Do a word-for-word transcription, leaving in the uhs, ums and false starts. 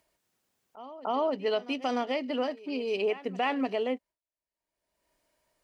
آه، دي آه، دي لطيفة، أنا لطيفة، أنا لغاية دلوقتي هي هي بتتباع بتتباع المجلات. المجلات